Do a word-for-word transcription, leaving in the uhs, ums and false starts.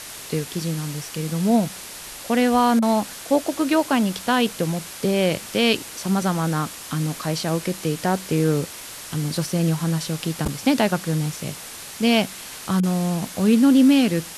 という記事なんですけれども、これはあの広告業界に行きたいって思ってでさまざまなあの会社を受けていたっていうあの女性にお話を聞いたんですね。大学よねん生で、あのお祈りメールっ